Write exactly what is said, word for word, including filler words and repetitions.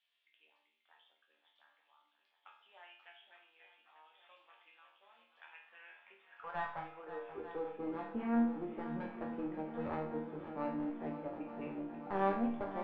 Korábban Budaörsi útja színepén, viszont megtekinthető augusztus harmincegyedikén.